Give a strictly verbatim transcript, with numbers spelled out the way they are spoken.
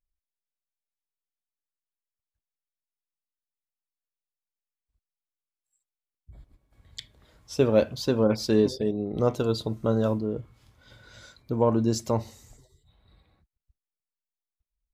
C'est vrai, c'est vrai, c'est c'est une intéressante manière de de voir le destin.